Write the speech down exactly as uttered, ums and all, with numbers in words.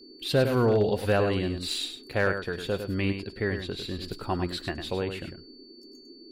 Several of Valiant's characters have made appearances since the comic's cancellation.